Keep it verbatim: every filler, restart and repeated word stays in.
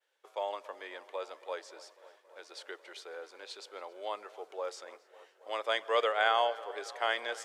fallen from me in pleasant places, as the scripture says, and it's just been a wonderful blessing. I want to thank Brother Al for his kindness.